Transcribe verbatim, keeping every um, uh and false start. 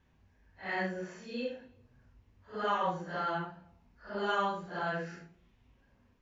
as she closed closed